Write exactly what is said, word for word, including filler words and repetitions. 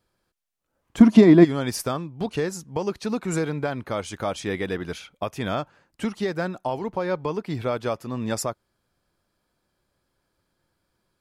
Türkiye ile Yunanistan bu kez balıkçılık üzerinden karşı karşıya gelebilir. Atina, Türkiye'den Avrupa'ya balık ihracatının yasak